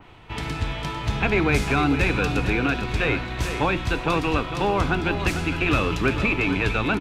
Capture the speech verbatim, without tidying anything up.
Heavyweight John Davis of the United States hoists a total of four hundred sixty kilos, repeating his Olympic